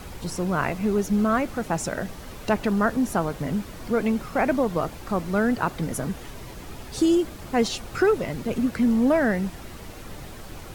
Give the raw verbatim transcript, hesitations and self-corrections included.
just alive, who was my professor, Doctor Martin Seligman, wrote an incredible book called Learned Optimism. He has proven that you can learn